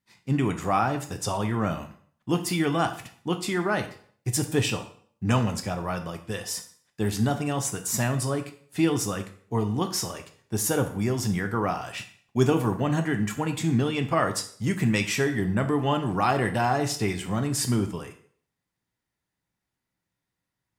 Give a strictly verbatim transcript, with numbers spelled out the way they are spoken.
into a drive that's all your own. Look to your left. Look to your right. It's official. No one's got a ride like this. There's nothing else that sounds like, feels like, or looks like the set of wheels in your garage. With over one hundred twenty-two million parts, you can make sure your number one ride or die stays running smoothly.